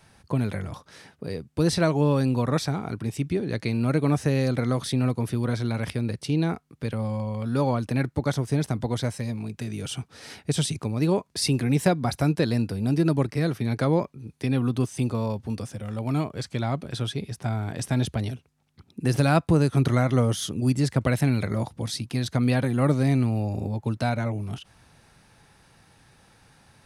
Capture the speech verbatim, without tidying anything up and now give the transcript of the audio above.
con el reloj. Eh, puede ser algo engorrosa al principio, ya que no reconoce el reloj si no lo configuras en la región de China, pero luego al tener pocas opciones tampoco se hace muy tedioso. Eso sí, como digo, sincroniza bastante lento y no entiendo por qué, al fin y al cabo tiene Bluetooth cinco punto cero. Lo bueno es que la app, eso sí, está, está en español. Desde la app puedes controlar los widgets que aparecen en el reloj por si quieres cambiar el orden o ocultar algunos.